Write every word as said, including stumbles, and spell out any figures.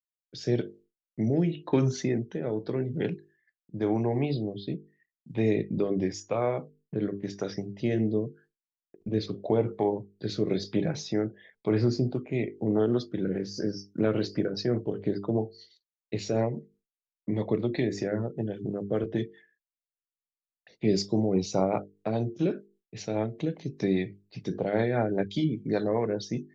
ser muy consciente a otro nivel de uno mismo, ¿sí? De dónde está, de lo que está sintiendo, de su cuerpo, de su respiración. Por eso siento que uno de los pilares es la respiración, porque es como esa, me acuerdo que decía en alguna parte que es como esa ancla, esa ancla que te, que te trae al aquí y a la hora, ¿sí?